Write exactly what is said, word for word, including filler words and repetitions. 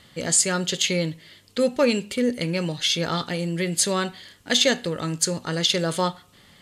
asiam chachin tu point thil engemaw hria a in rin chuan a hriat tur ang chu ala hrilava